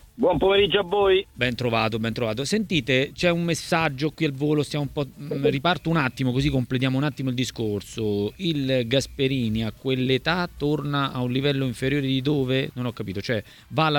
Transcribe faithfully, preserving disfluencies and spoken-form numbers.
Buon pomeriggio a voi. Ben trovato, ben trovato. Sentite, c'è un messaggio qui al volo, stiamo un po'... riparto un attimo così completiamo un attimo il discorso. Il Gasperini a quell'età torna a un livello inferiore di dove? Non ho capito, cioè va alla